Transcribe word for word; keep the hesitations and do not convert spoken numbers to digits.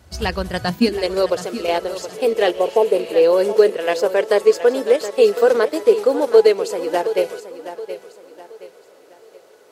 La contratación de nuevos empleados. Entra al portal de empleo, encuentra las ofertas disponibles e infórmate de cómo podemos ayudarte.